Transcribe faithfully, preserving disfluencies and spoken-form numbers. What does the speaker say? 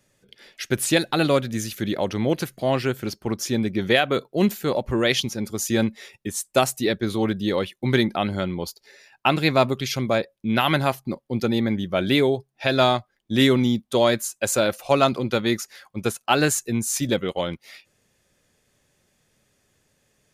Speziell alle Leute, die sich für die Automotive-Branche, für das produzierende Gewerbe und für Operations interessieren, ist das die Episode, die ihr euch unbedingt anhören müsst. André war wirklich schon bei namenhaften Unternehmen wie Valeo, Heller, Leonie, Deutz, S A F Holland unterwegs und das alles in C-Level-Rollen.